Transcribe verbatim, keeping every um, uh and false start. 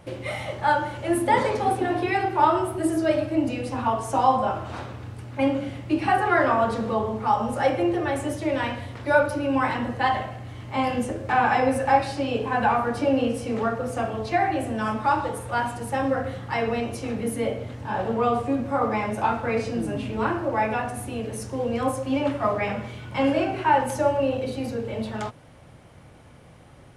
um, instead, they told us, you know, here are the problems, this is what you can do to help solve them. And because of our knowledge of global problems, I think that my sister and I grew up to be more empathetic. And uh, I was actually had the opportunity to work with several charities and nonprofits. Last December, I went to visit uh, the World Food Program's operations in Sri Lanka, where I got to see the school meals feeding program. And they've had so many issues with internal